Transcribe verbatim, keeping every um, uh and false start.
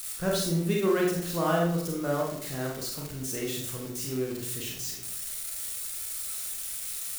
Perhaps the invigorating climb of the mountain camp was compensation for material deficiency.